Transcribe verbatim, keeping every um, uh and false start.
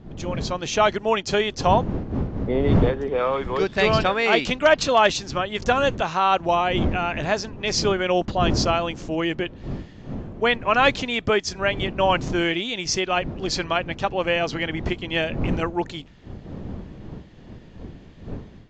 Join us on the show. Good morning to you, Tom. Hey, Gazzy, how are you, boys? Good, thanks, Tommy. Hey, congratulations, mate. You've done it the hard way. Uh, it hasn't necessarily been all plain sailing for you, but when I know Kinnear Beats and rang you at nine thirty, and he said, like, listen, mate, in a couple of hours we're going to be picking you in the rookie